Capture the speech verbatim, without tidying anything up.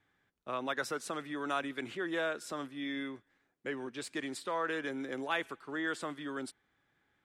Um, like I said, some of you were not even here yet. Some of you maybe were just getting started in, in life or career. Some of you were in